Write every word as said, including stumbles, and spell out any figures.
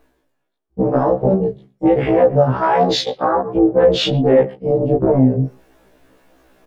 When opened, it had the highest occupancy deck in Japan.